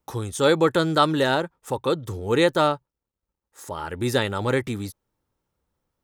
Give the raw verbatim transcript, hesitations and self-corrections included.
खंयचोय बटन दामल्यार फकत धुंवोर येता. फारबी जायना मरे टीव्ही